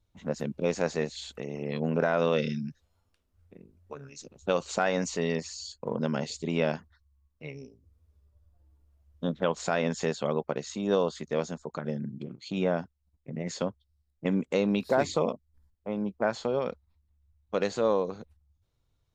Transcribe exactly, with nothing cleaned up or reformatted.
las empresas es eh, un grado en, eh, bueno, dice, Health Sciences o una maestría en, en Health Sciences o algo parecido, o si te vas a enfocar en biología, en eso. En, en mi Sí, caso, en mi caso, por eso